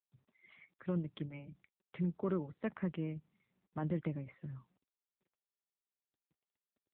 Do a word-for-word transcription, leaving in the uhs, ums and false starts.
그런 느낌에 등골을 오싹하게 만들 때가 있어요.